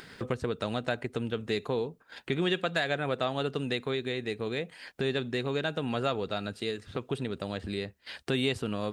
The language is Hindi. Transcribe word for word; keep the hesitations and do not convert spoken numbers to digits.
ऊपर से बताऊंगा ताकि तुम जब देखो, क्योंकि मुझे पता है अगर मैं बताऊंगा तो तुम देखो ही गए देखोगे, तो ये जब देखोगे ना तो मजा बहुत आना चाहिए, सब कुछ नहीं बताऊंगा इसलिए। तो ये सुनो।